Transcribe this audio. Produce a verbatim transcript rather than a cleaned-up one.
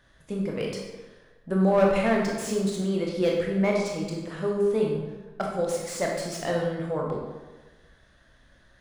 Think of it. The more apparent it seemed to me that he had premeditated the whole thing, of course except his own horrible